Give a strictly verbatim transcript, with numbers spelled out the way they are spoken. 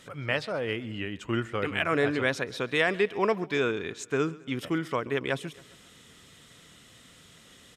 Masser af i, i Tryllefløjten. Dem er der jo nemlig altså... masser af, så det er en lidt undervurderet sted i Tryllefløjten, det her, men jeg synes,